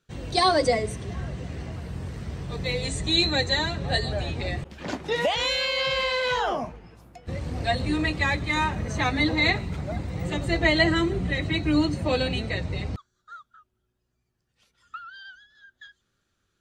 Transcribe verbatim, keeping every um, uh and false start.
क्या वजह है इसकी? ओके okay, इसकी वजह गलती है। गलतियों में क्या क्या शामिल है? सबसे पहले हम ट्रैफिक रूल्स फॉलो नहीं करते।